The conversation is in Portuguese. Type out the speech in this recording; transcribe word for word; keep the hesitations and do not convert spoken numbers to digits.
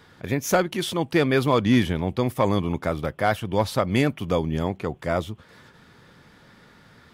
A gente sabe que isso não tem a mesma origem, não estamos falando, no caso da Caixa, do orçamento da União, que é o caso